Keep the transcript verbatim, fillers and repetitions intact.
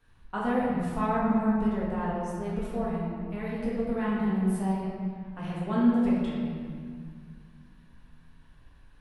Other and far more bitter battles lay before him ere he could look around him and say, "I have won the victory."